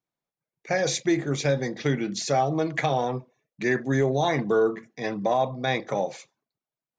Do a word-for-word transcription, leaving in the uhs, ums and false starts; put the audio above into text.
Past speakers have included Salman Khan, Gabriel Weinberg, and Bob Mankoff.